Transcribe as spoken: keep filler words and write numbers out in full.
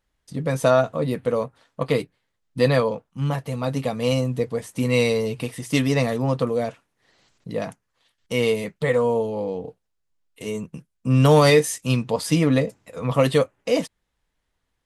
Yo pensaba, oye, pero, ok, de nuevo, matemáticamente, pues tiene que existir vida en algún otro lugar, ya. Eh, pero eh, no es imposible, o mejor dicho,